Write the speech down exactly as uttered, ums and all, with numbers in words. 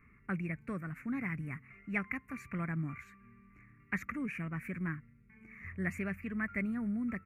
el director de la funerària i el cap dels ploramorts. Scrooge el va firmar. La seva firma tenia un munt de